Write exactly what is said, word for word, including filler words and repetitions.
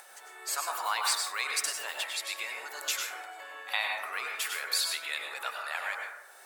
Some of life's greatest adventures begin with a trip, and great trips begin with America.